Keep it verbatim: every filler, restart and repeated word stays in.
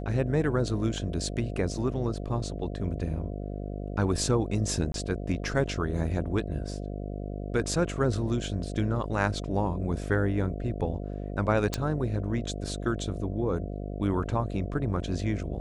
I had made a resolution to speak as little as possible to Madame. I was so incensed at the treachery I had witnessed. But such resolutions do not last long with very young people, and by the time we had reached the skirts of the wood, we were talking pretty much as usual.